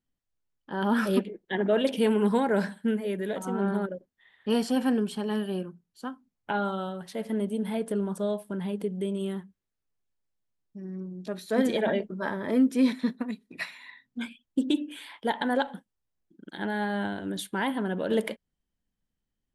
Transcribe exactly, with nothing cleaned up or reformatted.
اه. هي انا بقول لك هي منهارة هي دلوقتي اه، منهارة. هي شايفة انه مش هلاقي غيره، صح؟ اه، شايفة ان دي نهاية المطاف ونهاية الدنيا. مم. طب السؤال انت ايه الأهم رأيك؟ بقى، انتي لا انا لا انا مش معاها، ما انا بقول لك